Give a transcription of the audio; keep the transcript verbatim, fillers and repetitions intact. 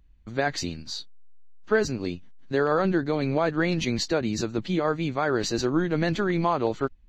Vaccines. Presently, there are undergoing wide-ranging studies of the P R V virus as a rudimentary model for